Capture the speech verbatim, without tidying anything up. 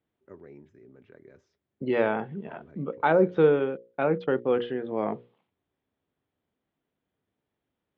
arrange the image, I guess. Yeah, yeah. Um, But I like to I like to write poetry as well.